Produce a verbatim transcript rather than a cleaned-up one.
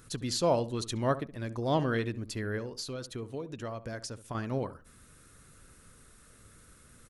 to be solved was to market an agglomerated material so as to avoid the drawbacks of fine ore.